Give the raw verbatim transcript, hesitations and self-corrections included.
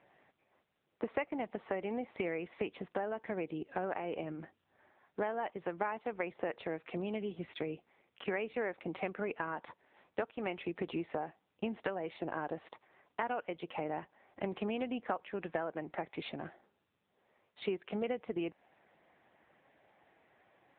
The second episode in this series features Leila Karidi, O A M. Leila is a writer, researcher of community history, curator of contemporary art, documentary producer, installation artist, adult educator, and community cultural development practitioner. She is committed to the